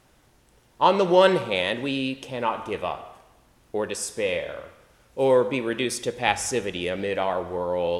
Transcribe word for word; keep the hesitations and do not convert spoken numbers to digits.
On the one hand, we cannot give up or despair or be reduced to passivity amid our world